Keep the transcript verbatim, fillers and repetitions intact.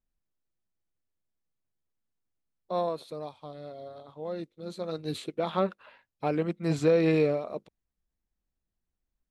اه الصراحة آه، هواية مثلا السباحة علمتني ازاي